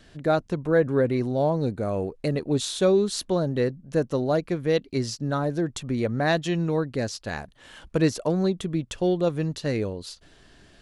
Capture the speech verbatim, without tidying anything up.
got the bread ready long ago, and it was so splendid that the like of it is neither to be imagined nor guessed at, but is only to be told of in tales.